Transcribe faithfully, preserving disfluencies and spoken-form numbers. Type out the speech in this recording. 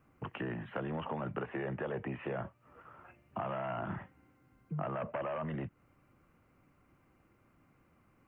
porque salimos con el presidente a Leticia a la, a la parada militar.